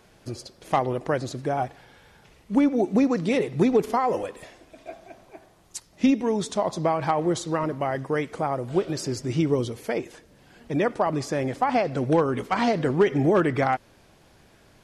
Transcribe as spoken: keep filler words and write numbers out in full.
follow the presence of God, we, w- we would get it. We would follow it. Hebrews talks about how we're surrounded by a great cloud of witnesses, the heroes of faith. And they're probably saying, if I had the word, if I had the written word of God,